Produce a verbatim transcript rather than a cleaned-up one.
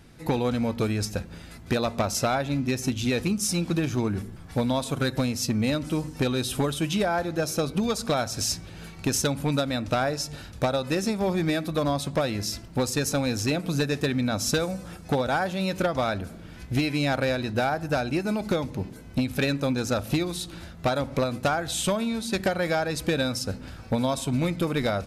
Colônia Motorista, pela passagem deste dia vinte e cinco de julho. O nosso reconhecimento pelo esforço diário dessas duas classes, que são fundamentais para o desenvolvimento do nosso país. Vocês são exemplos de determinação, coragem e trabalho. Vivem a realidade da lida no campo, enfrentam desafios para plantar sonhos e carregar a esperança. O nosso muito obrigado.